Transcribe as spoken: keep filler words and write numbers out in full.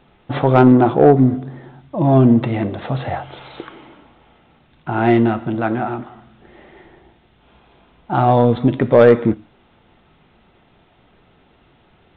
Voran nach oben und die Hände vors Herz. Einatmen, lange Arme. Aus mit gebeugten